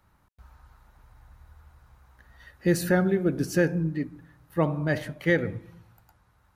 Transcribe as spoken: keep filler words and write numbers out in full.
His family were descended from Meshuchrim.